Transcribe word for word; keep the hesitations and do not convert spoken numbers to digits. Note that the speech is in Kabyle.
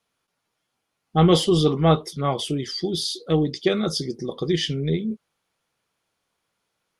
Ama s uzelmaḍ neɣ s uyeffus, awi-d kan ad tgeḍ leqdic-nni.